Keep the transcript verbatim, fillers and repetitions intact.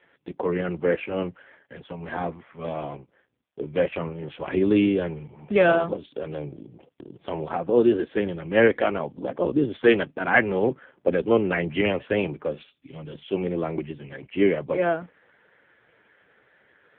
the Korean version, and some have um, the version in Swahili, and yeah, and then some will have, oh, this is saying in America now, like, oh, this is saying that, that I know, but there's no Nigerian saying because you know there's so many languages in Nigeria, but yeah.